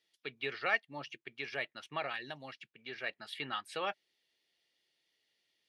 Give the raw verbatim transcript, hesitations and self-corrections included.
поддержать, можете поддержать нас морально, можете поддержать нас финансово.